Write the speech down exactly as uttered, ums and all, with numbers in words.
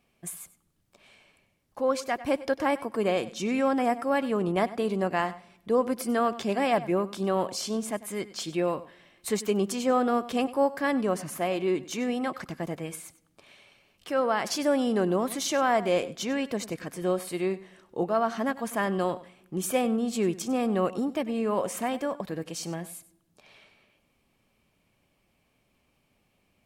ます。こうしたペット大国で重要な役割を担っているのが、動物の怪我や病気の診察・治療、そして日常の健康管理を支える獣医の方々です。今日はシドニーのノースショアで獣医として活動する小川花子さんのにせんにじゅういちねんのインタビューを再度お届けします。